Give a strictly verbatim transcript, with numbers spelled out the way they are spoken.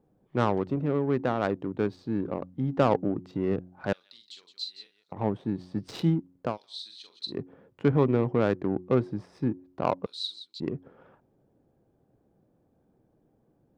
那我今天会为大家来读的是呃一到五节，还有第九节，然后是十七到十九节，最后呢会来读二十四到二十五节。